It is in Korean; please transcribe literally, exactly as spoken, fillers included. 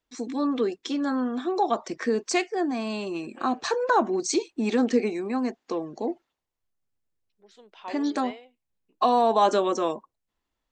부분도 있기는 한 것 같아. 그 최근에 아 판다 뭐지? 이름 되게 유명했던 거? 무슨 팬더 바운데? 어 맞아, 맞아.